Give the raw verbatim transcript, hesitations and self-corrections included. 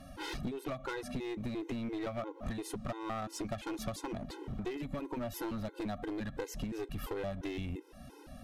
e os locais que têm melhor preço para se encaixar no seu orçamento. Desde quando começamos aqui na primeira pesquisa, que foi a de